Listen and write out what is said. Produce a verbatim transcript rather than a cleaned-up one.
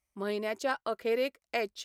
म्हयन्याच्या अखेरेक ऍच.